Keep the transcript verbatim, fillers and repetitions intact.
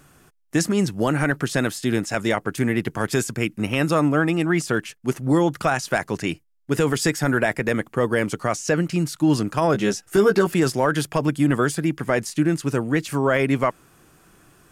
This means one hundred percent of students have the opportunity to participate in hands-on learning and research with world-class faculty. With over six hundred academic programs across seventeen schools and colleges, Philadelphia's largest public university provides students with a rich variety of opportunities.